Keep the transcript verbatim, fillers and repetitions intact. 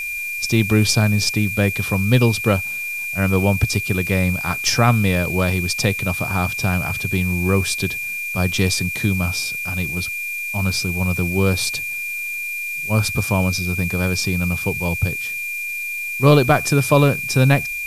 Steve Bruce signing Steve Baker from Middlesbrough. I remember one particular game at Tranmere where he was taken off at half-time after being roasted by Jason Koumas, and it was honestly one of the worst worst performances I think I've ever seen on a football pitch. Roll it back to the follow to the next